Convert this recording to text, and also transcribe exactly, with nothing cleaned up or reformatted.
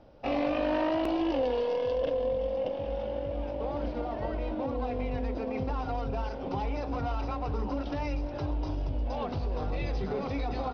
Cursul a pornit mult mai bine decât Nissanul, dar mai e până la capătul cursei și câștigă